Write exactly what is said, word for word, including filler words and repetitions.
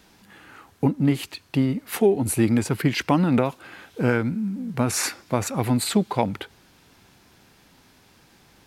und nicht die vor uns liegen. Das ist ja viel spannender, was, was auf uns zukommt.